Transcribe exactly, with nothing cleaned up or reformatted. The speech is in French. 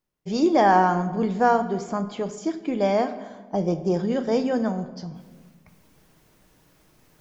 La ville a un boulevard de ceinture circulaire avec des rues rayonnantes.